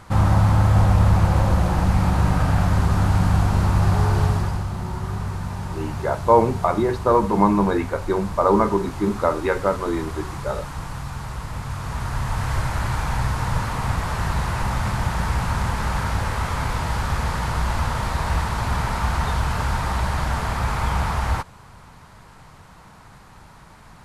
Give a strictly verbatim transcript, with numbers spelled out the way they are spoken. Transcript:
Jason había estado tomando medicación para una condición cardíaca no identificada.